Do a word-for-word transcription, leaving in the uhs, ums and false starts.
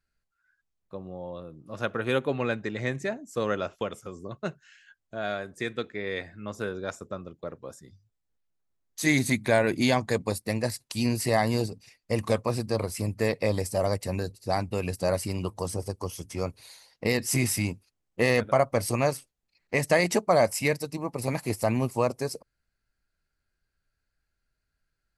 Como, o sea, prefiero como la inteligencia sobre las fuerzas, ¿no? Uh, siento que no se desgasta tanto el cuerpo así. Sí, sí, claro. Y aunque pues tengas quince años, el cuerpo se te resiente el estar agachando tanto, el estar haciendo cosas de construcción. Eh, sí, sí. Eh, Pero, Para personas, está hecho para cierto tipo de personas que están muy fuertes